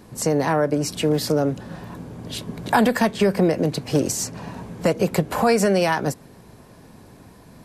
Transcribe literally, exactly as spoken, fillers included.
in Arab East Jerusalem undercut your commitment to peace, that it could poison the atmosphere.